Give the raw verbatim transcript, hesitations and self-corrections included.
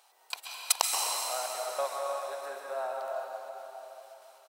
Alright, this is uh